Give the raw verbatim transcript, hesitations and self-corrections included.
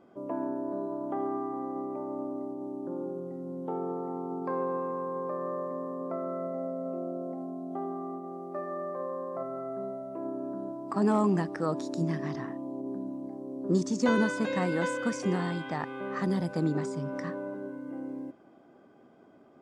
この音楽を聴きながら日常の世界を少しの間離れてみませんか。